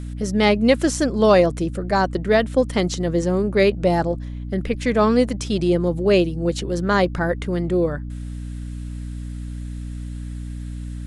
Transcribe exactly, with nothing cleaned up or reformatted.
His magnificent loyalty forgot the dreadful tension of his own great battle and pictured only the tedium of waiting which it was my part to endure.